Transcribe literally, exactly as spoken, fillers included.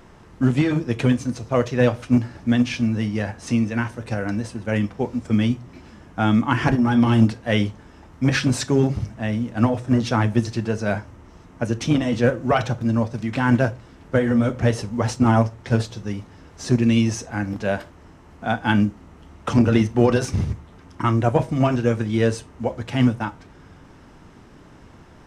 review the Coincidence Authority, they often mention the uh, scenes in Africa, and this was very important for me. Um, I had in my mind a mission school, a, an orphanage I visited as a, as a teenager right up in the north of Uganda, very remote place of West Nile, close to the Sudanese and, uh, uh, and Congolese borders. And I've often wondered over the years what became of that